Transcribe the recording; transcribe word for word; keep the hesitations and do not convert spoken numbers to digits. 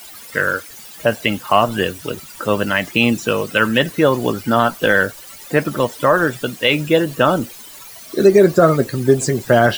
after testing positive with COVID nineteen. So their midfield was not their typical starters, but they get it done. Yeah, they get it done in a convincing fashion.